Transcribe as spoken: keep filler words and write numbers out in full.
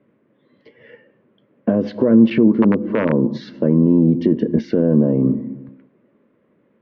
As grandchildren of France, they needed a surname.